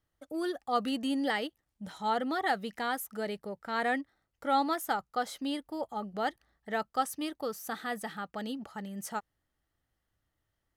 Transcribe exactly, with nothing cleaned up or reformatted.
उल अबिदिनलाई धर्म र विकास गरेको कारण क्रमशः कश्मीरको अकबर र कश्मीरको शाहजहाँ पनि भनिन्छ।